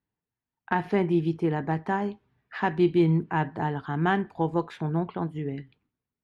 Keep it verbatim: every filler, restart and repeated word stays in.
Afin d'éviter la bataille, Habib ibn Abd al-Rahman provoque son oncle en duel.